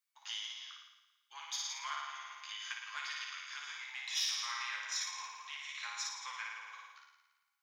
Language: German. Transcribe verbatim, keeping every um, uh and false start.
Und Humanbiologie finden heute die Begriffe genetische Variation und Modifikation Verwendung.